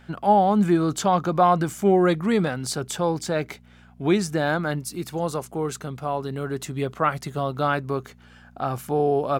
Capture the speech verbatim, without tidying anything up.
On, we will talk about the four agreements, a Toltec wisdom, and it was, of course, compiled in order to be a practical guidebook uh, for uh,